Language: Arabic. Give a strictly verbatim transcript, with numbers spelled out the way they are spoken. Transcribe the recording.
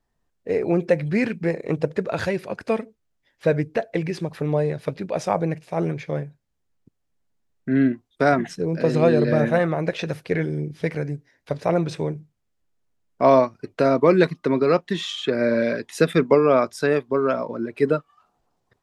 إيه، وانت كبير ب... انت بتبقى خايف اكتر، فبتتقل جسمك في الميه، فبتبقى صعب انك تتعلم شويه. امم فاهم. بس وانت صغير ال... بقى فاهم، ما عندكش تفكير الفكره دي، فبتتعلم بسهوله. اه انت بقول لك، انت ما جربتش آه تسافر بره، تصيف بره ولا كده؟